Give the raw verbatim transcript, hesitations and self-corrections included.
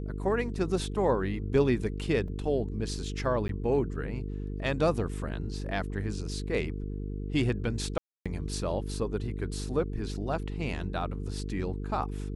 According to the story Billy the Kid told Missus Charlie Beaudry and other friends after his escape, he had been starving himself so that he could slip his left hand out of the steel cuff.